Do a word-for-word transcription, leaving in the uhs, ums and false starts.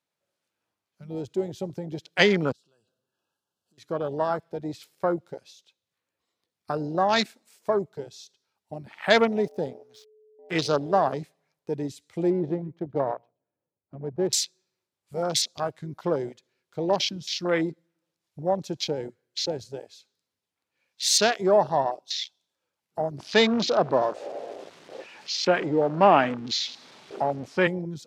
In other words, doing something just aimlessly. He's got a life that is focused. A life focused on heavenly things is a life that is pleasing to God. And with this verse I conclude. Colossians three, one to two says this. Set your hearts on things above. Set your minds on things